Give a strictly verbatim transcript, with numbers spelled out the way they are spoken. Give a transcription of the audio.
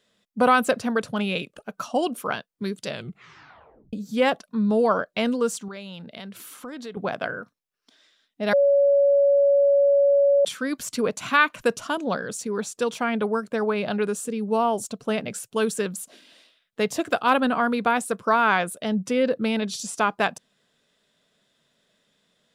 But on September twenty-eighth, a cold front moved in. Yet more endless rain and frigid weather. It asked troops to attack the tunnelers who were still trying to work their way under the city walls to plant explosives. They took the Ottoman army by surprise and did manage to stop that.